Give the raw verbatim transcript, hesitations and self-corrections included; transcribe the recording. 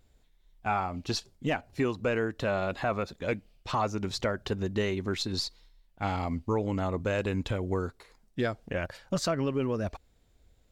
um, just, yeah, feels better to have a, a positive start to the day versus um, rolling out of bed into work. Yeah. Yeah. Let's talk a little bit about that.